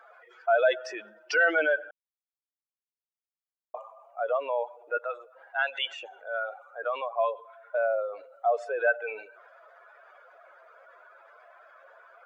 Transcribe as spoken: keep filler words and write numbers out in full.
I like to German it. I don't know. That does and each. Uh, I don't know how uh, I'll say that in